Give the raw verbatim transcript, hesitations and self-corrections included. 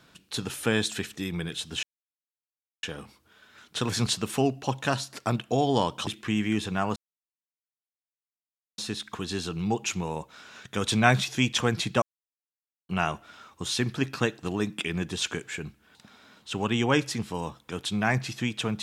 to the first fifteen minutes of the show. To listen to the full podcast and all our previews, analysis, quizzes and much more, go to ninety-three twenty dot now or simply click the link in the description. So what are you waiting for? Go to ninety-three twenty